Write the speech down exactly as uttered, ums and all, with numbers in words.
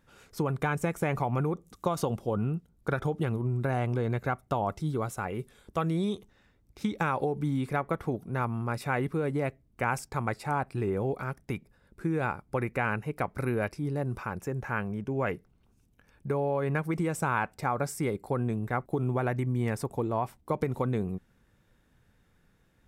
ส่วนการแทรกแซงของมนุษย์ก็ส่งผลกระทบอย่างรุนแรงเลยนะครับต่อที่อยู่อาศัยตอนนี้ที่ อาร์ โอ บี ครับก็ถูกนำมาใช้เพื่อแยกก๊าซธรรมชาติเหลวอาร์กติกเพื่อบริการให้กับเรือที่แล่นผ่านเส้นทางนี้ด้วยโดยนักวิทยาศาสตร์ชาวรัสเซียอีกคนหนึ่งครับคุณวลาดิเมียร์ โซโคลอฟก็เป็นคนหนึ่ง